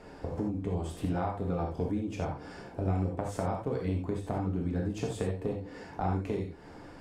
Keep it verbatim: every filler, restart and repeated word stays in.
appunto stilato dalla provincia l'anno passato, e in quest'anno duemiladiciassette anche